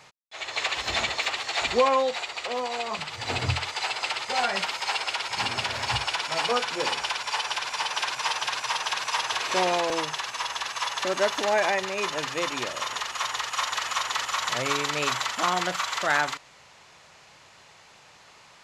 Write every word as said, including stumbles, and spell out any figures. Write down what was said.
Well, uh, guys, my birthday. So, so that's why I made a video. I made Thomas Travel.